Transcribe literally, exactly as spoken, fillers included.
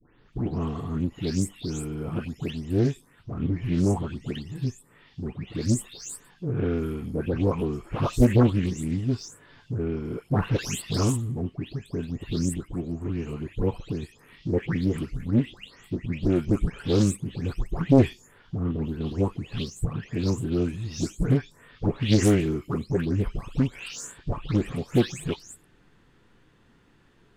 pour un, un islamiste euh, radicalisé, un musulman radicalisé, donc islamiste, euh, bah, d'avoir euh, frappé dans une église euh, un sacristain, donc qui était disponible pour ouvrir les portes et, et accueillir le public, et puis deux, deux personnes qui étaient là pour prier, hein, dans des endroits qui sont par excellence des oasis de paix, considérés euh, comme tels d'ailleurs par tous, par tous les Français qui sont